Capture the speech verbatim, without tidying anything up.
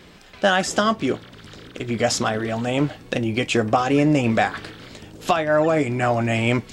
then I stomp you. If you guess my real name, then you get your body and name back. Fire away, no name.